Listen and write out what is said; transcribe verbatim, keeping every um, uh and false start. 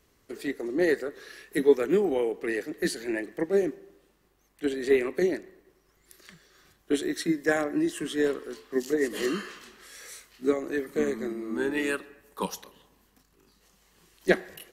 een vierkante meter, ik wil daar nieuwbouw plegen, is er geen enkel probleem. Dus het is één op één. Dus ik zie daar niet zozeer het probleem in. Dan even kijken. Meneer Koster. Ja.